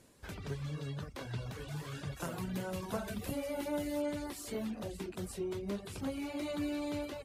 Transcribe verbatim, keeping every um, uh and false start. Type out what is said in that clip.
Oh no, I'm kissing, as you can see it's leaving.